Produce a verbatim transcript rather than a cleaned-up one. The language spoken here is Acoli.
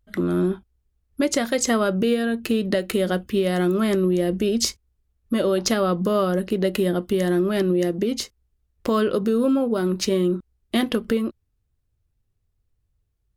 Me cakke cawa abiro ki dakika pyera angwen wiye abic, me o cawa aboro ki dakika pyera angwen wiye abic, pol obi umo wang ceng ento piny